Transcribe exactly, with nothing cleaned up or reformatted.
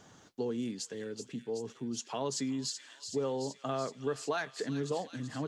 employees. They are the people whose policies will uh, reflect and result in how much